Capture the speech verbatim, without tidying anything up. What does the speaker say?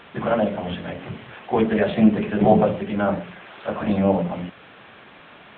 わからないかもしれない。こういった野心的で暴発的な作品を